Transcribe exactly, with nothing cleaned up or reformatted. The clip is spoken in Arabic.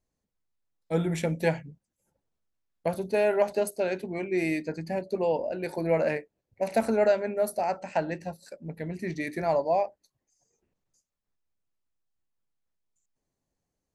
قال لي مش همتحن. رحت قلت رحت يا اسطى لقيته بيقول لي انت هتمتحن، قلت له اه. قال لي خد الورقه اهي. رحت اخد الورقه منه يا اسطى، قعدت حليتها في خ... ما كملتش دقيقتين على بعض.